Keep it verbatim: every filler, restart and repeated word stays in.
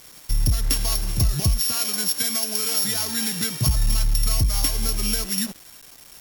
Stand on with us. See, I really been popping my on a whole nother level. You